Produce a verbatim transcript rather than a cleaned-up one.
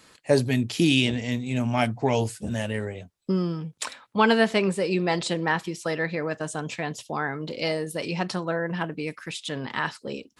has been key in, in, you know, my growth in that area. Mm. One of the things that you mentioned, Matthew Slater here with us on Transformed, is that you had to learn how to be a Christian athlete.